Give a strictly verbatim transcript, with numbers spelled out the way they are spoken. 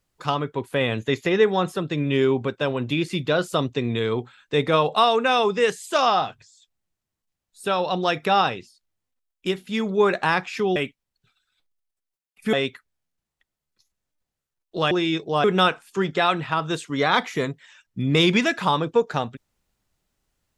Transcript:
comic book fans. They say they want something new, but then when D C does something new, they go, oh no, this sucks. So I'm like, guys, if you would actually like, like, like, like would not freak out and have this reaction, maybe the comic book company